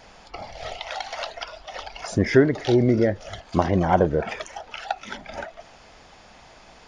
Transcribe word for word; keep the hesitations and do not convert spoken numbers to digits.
dass es eine schöne cremige Marinade wird.